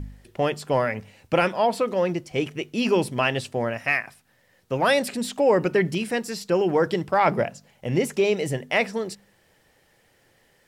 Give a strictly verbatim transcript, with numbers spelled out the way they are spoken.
point scoring, but I'm also going to take the Eagles minus four and a half. The Lions can score, but their defense is still a work in progress, and this game is an excellent